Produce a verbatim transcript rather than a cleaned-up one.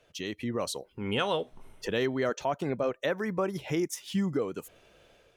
J P Russell. Yellow. Today we are talking about Everybody Hates Hugo, the